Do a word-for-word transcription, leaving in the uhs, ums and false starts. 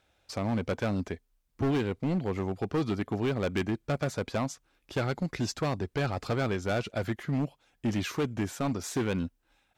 concernant les paternités. Pour y répondre, je vous propose de découvrir la B D Papa Sapiens, qui raconte l'histoire des pères à travers les âges avec humour et les chouettes dessins de Sévanie.